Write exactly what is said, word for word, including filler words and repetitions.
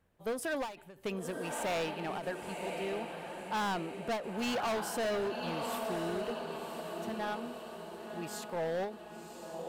Those are like the things that we say, you know, other people do. Um, but we also use food to numb. We scroll.